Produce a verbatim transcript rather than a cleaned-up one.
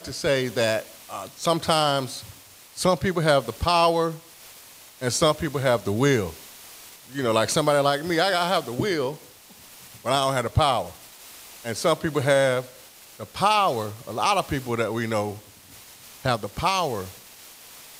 to say that uh, sometimes some people have the power and some people have the will. You know, like somebody like me, I, I have the will, but I don't have the power. And some people have the power. A lot of people that we know have the power,